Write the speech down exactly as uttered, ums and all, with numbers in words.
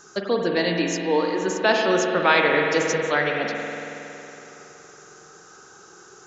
Biblical Divinity School is a specialist provider of distance learning education.